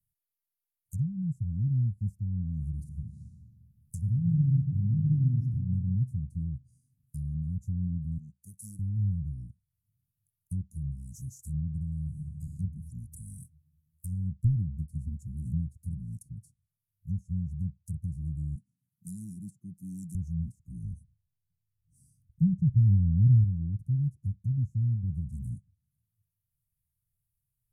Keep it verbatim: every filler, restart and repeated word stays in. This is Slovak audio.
Zrejme sa Juraj chystal na ihrisko. Zrejme a modriny už takmer necítil, ale náčelník len pokýval hlavou. Oko máš ešte modré a opuchnité. Aj pery by ti začali hneď krvácať. Musíš byť trpezlivý. Na ihrisko pôjdeš neskôr. Nečakal na Jurajovú odpoveď a odišiel do dediny.